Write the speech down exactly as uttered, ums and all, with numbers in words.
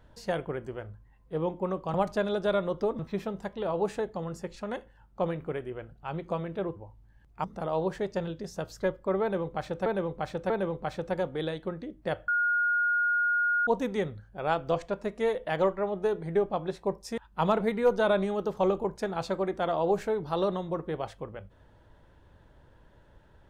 Share করে দিবেন এবং কোনো আমার চ্যানেলে যারা নতুন কনফিউশন থাকলে অবশ্যই কমেন্ট সেকশনে কমেন্ট করে দিবেন, আমি কমেন্টের উঠব। আপনারা অবশ্যই চ্যানেলটি সাবস্ক্রাইব করবেন এবং পাশে থাকবেন এবং পাশে থাকবেন এবং পাশে থাকা বেল আইকনটি ট্যাপ। প্রতিদিন রাত দশটা থেকে এগারোটার মধ্যে ভিডিও পাবলিশ করছি। আমার ভিডিও যারা নিয়মিত ফলো করছেন আশা করি তারা অবশ্যই ভালো নম্বর পেয়ে পাস করবেন।